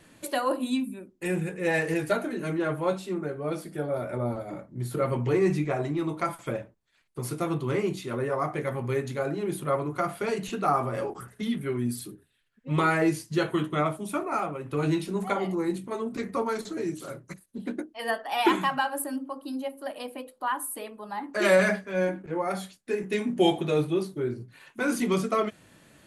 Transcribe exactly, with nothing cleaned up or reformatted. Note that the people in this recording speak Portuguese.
Isso é horrível. É, é, exatamente. A minha avó tinha um negócio que ela, ela misturava banha de galinha no café. Então você estava doente, ela ia lá, pegava banha de galinha, misturava no café e te dava. É horrível isso. Mas, de acordo com ela, funcionava. Então a gente não ficava É, doente para não ter que tomar isso aí, sabe? exato. É, acabava sendo um pouquinho de efle- efeito placebo, né? É, é, eu acho que tem, tem um pouco das duas coisas. Mas assim, você estava